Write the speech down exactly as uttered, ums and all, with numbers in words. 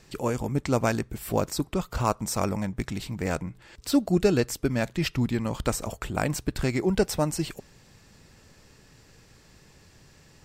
Euro mittlerweile bevorzugt durch Kartenzahlungen beglichen werden. Zu guter Letzt bemerkt die Studie noch, dass auch Kleinstbeträge unter zwanzig